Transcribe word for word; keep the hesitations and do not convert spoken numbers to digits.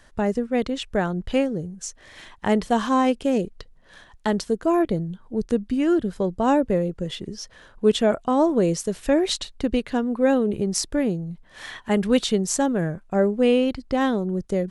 by the reddish-brown palings, and the high gate, and the garden with the beautiful barberry bushes, which are always the first to become grown in spring, and which in summer are weighed down with their